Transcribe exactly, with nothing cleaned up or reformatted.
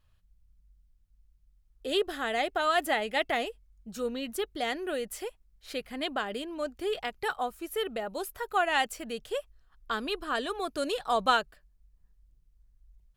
এই ভাড়ায় পাওয়া জায়গাটায় জমির যে প্ল্যান রয়েছে সেখানে বাড়ির মধ্যেই একটা অফিসের ব্যবস্থা করা আছে দেখে আমি ভালো মতনই অবাক!